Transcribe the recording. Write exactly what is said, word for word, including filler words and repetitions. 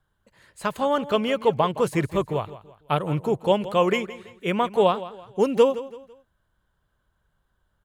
ᱥᱟᱯᱷᱟᱣᱟᱱ ᱠᱟᱹᱢᱤᱭᱟᱹ ᱠᱚ ᱵᱟᱝᱠᱚ ᱥᱤᱨᱯᱷᱟᱹ ᱠᱚᱣᱟ ᱟᱨ ᱩᱱᱠᱩ ᱠᱚᱢ ᱠᱟᱹᱣᱰᱤ ᱮᱢᱟ ᱠᱚᱣᱟ ᱩᱱᱫᱚ